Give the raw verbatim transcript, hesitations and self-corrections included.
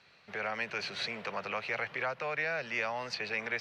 Empeoramiento de su sintomatología respiratoria, el día once ya ingresa